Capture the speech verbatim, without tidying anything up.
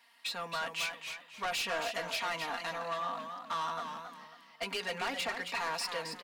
so much, Russia and China and Iran. Um, and given my checkered past and